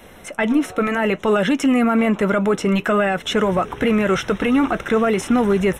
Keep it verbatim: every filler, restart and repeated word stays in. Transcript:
Одни вспоминали положительные моменты в работе Николая Овчарова, к примеру, что при нем открывались новые детские